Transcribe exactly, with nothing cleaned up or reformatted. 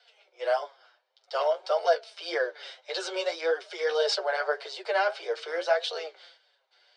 You know, don't don't let fear. It doesn't mean that you're fearless or whatever, because you can have fear. Fear is actually